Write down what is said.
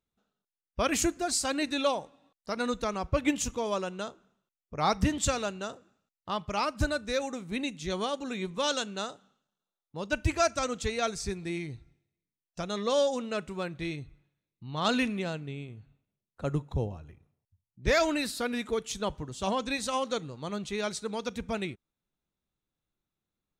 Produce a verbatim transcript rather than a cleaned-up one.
పరిశుద్ధ సన్నిధిలో తనను తాను అప్పగించుకోవాలన్నా, ప్రార్థించాలన్నా, ఆ ప్రార్థన దేవుడు విని జవాబులు ఇవ్వాలన్నా మొదటిగా తాను చేయాల్సింది తనలో ఉన్నటువంటి మాలిన్యాన్ని కడుక్కోవాలి. దేవుని సన్నిధికి వచ్చినప్పుడు సహోదరి సహోదరులు మనం చేయాల్సిన మొదటి పని